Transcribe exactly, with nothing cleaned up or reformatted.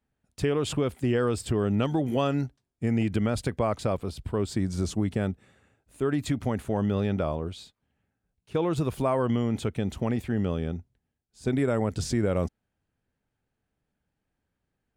Taylor Swift, The Eras Tour, number one in the domestic box office proceeds this weekend, thirty-two point four million dollars. Killers of the Flower Moon took in twenty-three million dollars. Cindy and I went to see that on